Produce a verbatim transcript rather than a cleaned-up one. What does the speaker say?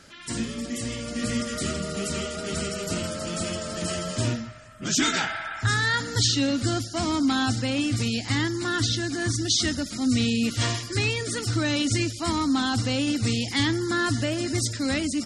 Sugar. I'm the sugar for my baby, and my sugar's my sugar for me. Means I'm crazy for my baby, and my baby's crazy